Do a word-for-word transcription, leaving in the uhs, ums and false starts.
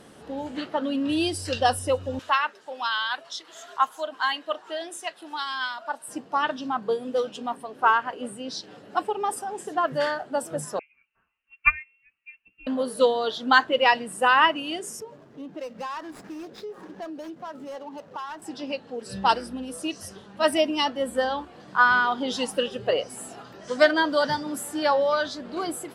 pública, no início do seu contato com a arte, a, forma, a importância que uma, participar de uma banda ou de uma fanfarra existe na formação cidadã das pessoas. Podemos hoje materializar isso, entregar os kits e também fazer um repasse de recursos para os municípios fazerem adesão ao registro de preço. O governador anuncia hoje duas